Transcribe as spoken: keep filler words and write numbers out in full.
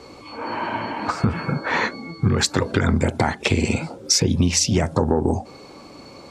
Nuestro plan de ataque se inicia, Tobobo.